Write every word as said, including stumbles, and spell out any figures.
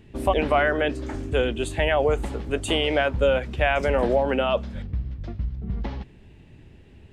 Fun environment to just hang out with the team at the cabin or warming up.